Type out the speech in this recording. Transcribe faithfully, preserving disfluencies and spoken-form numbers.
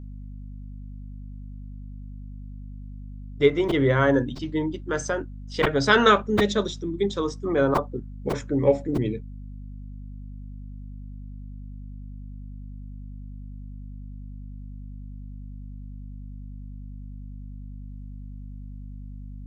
Dediğin gibi ya, aynen. İki gün gitmezsen şey yapıyorsun. Sen ne yaptın? Ne çalıştın? Bugün çalıştın mı ya da ne yaptın? Boş gün mü? Off gün müydü?